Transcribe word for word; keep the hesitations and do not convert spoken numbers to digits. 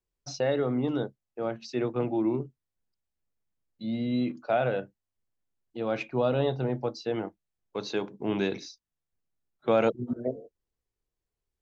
sério a mina, eu acho que seria o canguru. E, cara, eu acho que o aranha também pode ser, meu. Pode ser um deles. Porque o aranha,